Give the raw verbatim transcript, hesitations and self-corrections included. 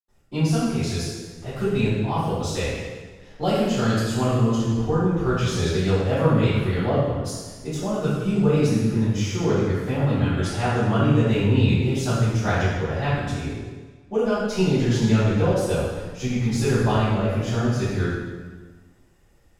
In some cases, that could be an awful mistake. Life insurance is one of the most important purchases that you'll ever make for your loved ones. It's one of the few ways that you can ensure that your family members have the money that they need if something tragic were to happen to you. What about teenagers and young adults, though? Should you consider buying life insurance if you're